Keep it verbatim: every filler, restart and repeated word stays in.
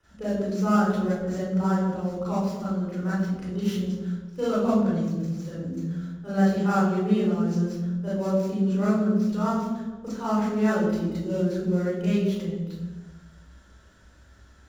that the desire to represent life at all costs under dramatic conditions still accompanies Mister Simmons, and that he hardly realizes that what seems romance to us was harsh reality to those who were engaged in it.